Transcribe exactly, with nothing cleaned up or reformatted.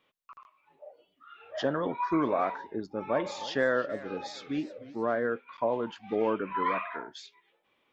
General Krulak is the Vice Chair of the Sweet Briar College Board of Directors.